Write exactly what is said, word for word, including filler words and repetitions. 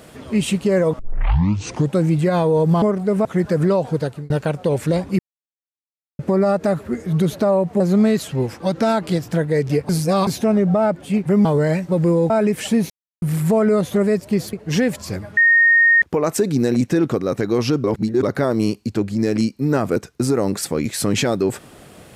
i sikierą. Wszystko to widziało, ma mordowa kryte w lochu takim na kartofle i po latach dostało po zmysłów. O tak jest tragedie. Z strony babci wymałe, bo było, ale wszyscy w Woli Ostrowieckiej z żywcem. Polacy ginęli tylko dlatego, że bili lakami i to ginęli nawet z rąk swoich sąsiadów.